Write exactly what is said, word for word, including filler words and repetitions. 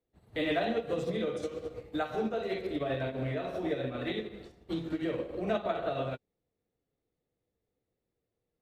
En el año dos mil ocho, la Junta Directiva de la Comunidad Judía de Madrid incluyó un apartado de